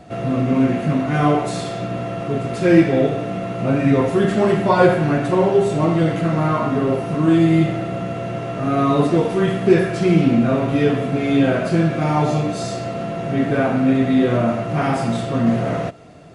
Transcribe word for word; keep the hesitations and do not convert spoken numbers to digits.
I'm going to come out with the table. I need to go three twenty-five for my total, so I'm going to come out and go three, uh, let's go three fifteen. That'll give me uh, ten thousandths, make that maybe a passing spring cut.